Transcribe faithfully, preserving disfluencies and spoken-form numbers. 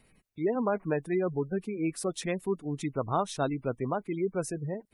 यह मठ मैत्रेय बुद्ध की एक सौ छह फुट ऊंची प्रभावशाली प्रतिमा के लिए प्रसिद्ध है।